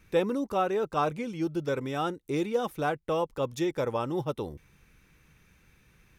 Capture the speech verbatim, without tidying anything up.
તેમનું કાર્ય કારગિલ યુદ્ધ દરમિયાન એરિયા ફ્લેટ ટોપ કબજે કરવાનું હતું.